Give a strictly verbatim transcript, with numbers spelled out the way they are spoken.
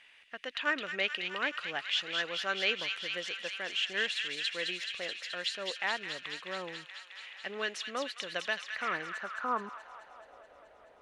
At the time of making my collection, I was unable to visit the French nurseries where these plants are so admirably grown, and whence most of the best kinds have come.